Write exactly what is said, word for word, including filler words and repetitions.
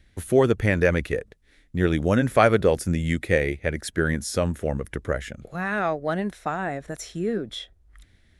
Before the pandemic hit, nearly one in five adults in the U K had experienced some form of depression. Wow, one in five. That's huge.